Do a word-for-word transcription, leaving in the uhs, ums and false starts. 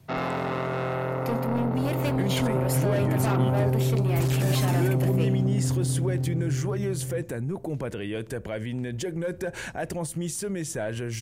Le Premier ministre souhaite une joyeuse fête à nos compatriotes. Pravin Jugnauth a transmis ce message.